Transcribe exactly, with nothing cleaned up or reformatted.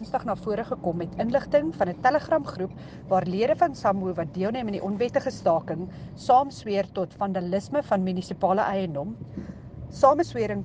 Woensdag na vore gekom met inligting van 'n Telegram groep waar lede van SAMWU wat deelneem in die onwettige staking saamsweer tot vandalisme van munisipale eiendom, sameswering